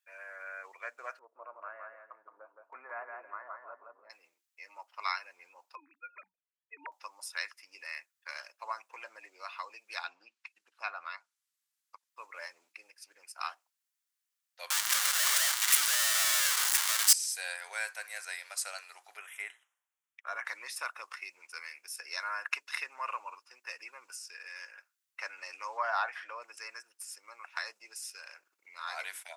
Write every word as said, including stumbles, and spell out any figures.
آه ولغايه دلوقتي بتمرن معايا يعني الحمد لله. كل العيال اللي معايا اغلبهم يعني يا اما ابطال عالم يا اما ابطال يا اما ابطال مصر، عيال تقيله يعني. فطبعا كل ما اللي بيبقى حواليك بيعليك انت بتعلى معاه خبره يعني، بتجين اكسبيرينس اعلى. طب انت بتمارس هوايه تانية زي مثلا ركوب الخيل؟ انا كان نفسي اركب خيل من زمان، بس يعني انا ركبت خيل مره مرتين تقريبا، بس كان اللي هو عارف اللي هو اللي زي نزلة السمان والحاجات دي، بس عارفها.